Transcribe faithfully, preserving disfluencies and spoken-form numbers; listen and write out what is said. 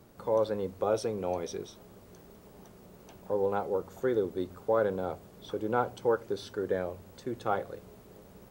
cause any buzzing noises or will not work freely will be quite enough. So do not torque this screw down too tightly.